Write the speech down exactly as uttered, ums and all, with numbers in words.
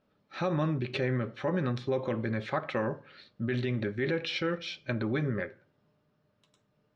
Hammond became a prominent local benefactor, building the village church and the windmill.